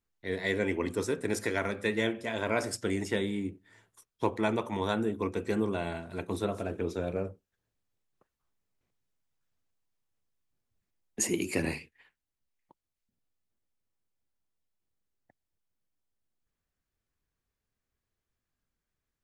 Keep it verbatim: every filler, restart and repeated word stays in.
Eh, Eran igualitos, ¿eh? Tenías que agarrar, te- ya, ya agarras experiencia ahí soplando, acomodando y golpeteando la, la consola para que los agarrara. Sí, caray.